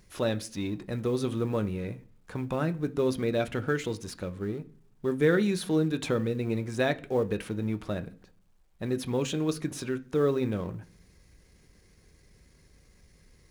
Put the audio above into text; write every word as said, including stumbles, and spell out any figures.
Flamsteed, and those of Le Monnier, combined with those made after Herschel's discovery, were very useful in determining an exact orbit for the new planet, and its motion was considered thoroughly known.